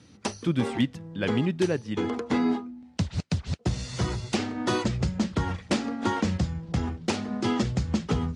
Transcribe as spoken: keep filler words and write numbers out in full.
Tout de suite, la minute de la D I L.